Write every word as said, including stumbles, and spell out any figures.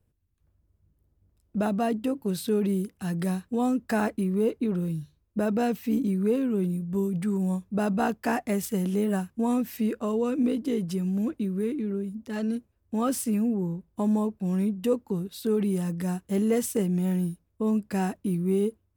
Bàbá jókòó sórí àga, wọ́n ń ka ìwé ìròyìn. Bàbá fi ìwé ìròyìn bo ojú wọn. Bàbá ká ẹsẹ̀ léra, wọ́n ń fi ọwọ́ méjèèjì mú ìwé ìròyìn dání, wọ́n sì ń wò ó. Ọmọkùnrin jókòó sórí àga ẹlẹ́sẹ̀ mẹ́rin, ó ń ka ìwé